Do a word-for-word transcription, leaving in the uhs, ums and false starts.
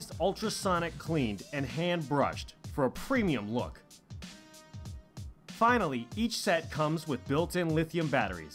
ultrasonic cleaned and hand brushed for a premium look. Finally, each set comes with built-in lithium batteries.